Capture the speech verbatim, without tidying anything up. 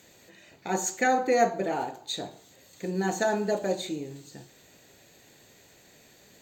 Ascolta e abbraccia, che una santa pazienza.